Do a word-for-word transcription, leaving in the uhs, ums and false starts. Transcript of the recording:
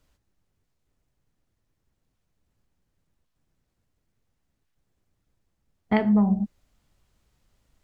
É bom.